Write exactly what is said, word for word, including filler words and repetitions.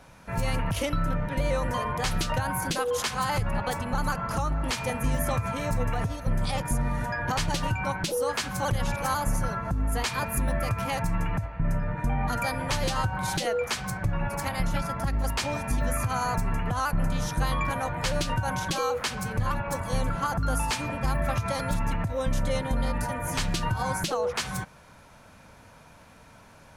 Wie ein Kind mit Blähungen, das die ganze Nacht schreit. Aber die Mama kommt nicht, denn sie ist auf Hero bei ihrem Ex. Papa liegt noch besoffen vor der Straße, sein Arzt mit der Cap hat eine neue abgeschleppt. So kann ein schlechter Tag was Positives haben. Lagen, die schreien, kann auch irgendwann schlafen. Die Nachbarin hat das Jugendamt verständigt, die Polen stehen in intensivem Austausch.